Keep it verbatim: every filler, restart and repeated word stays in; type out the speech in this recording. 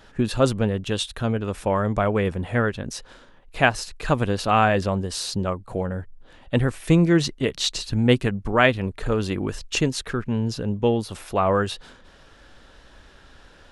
whose husband had just come into the farm by way of inheritance, cast covetous eyes on this snug corner, and her fingers itched to make it bright and cozy with chintz curtains and bowls of flowers.